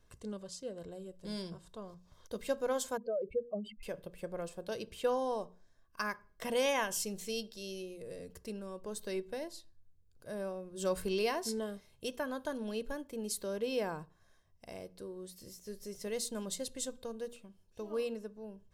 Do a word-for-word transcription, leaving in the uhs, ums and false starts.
Κτηνοβασία δεν λέγεται mm. αυτό. Το πιο πρόσφατο, η πιο, όχι πιο, το πιο πρόσφατο, η πιο ακραία συνθήκη ε, κτηνο, πώς το είπες, ε, ζωοφιλίας, ναι. ήταν όταν μου είπαν την ιστορία ε, του, της, της ιστορίας συνωμοσίας πίσω από τον τέτοιο, το Winnie the Pooh.